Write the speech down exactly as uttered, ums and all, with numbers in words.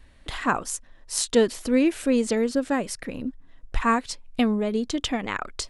house stood three freezers of ice cream, packed and ready to turn out.